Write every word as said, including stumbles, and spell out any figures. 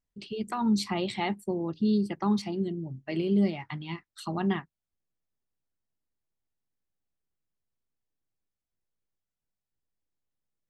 ที่ต้องใช้แคชโฟลที่จะต้องใช้เงินหมุนไปเรื่อยๆอ่ะอันเนี้ยเขาว่าหนัก